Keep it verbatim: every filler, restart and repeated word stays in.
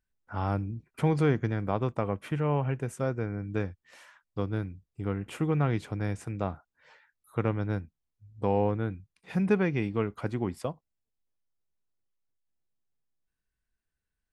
아, 평소에 그냥 놔뒀다가 필요할 때 써야 되는데, 너는 이걸 출근하기 전에 쓴다. 그러면은, 너는 핸드백에 이걸 가지고 있어?